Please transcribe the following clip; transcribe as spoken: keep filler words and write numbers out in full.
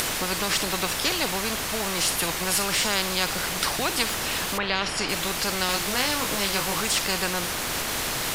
по відношенню до довкілля, бо він повністю не залишає ніяких відходів. Меляси йдуть не одне, ягогичка йде на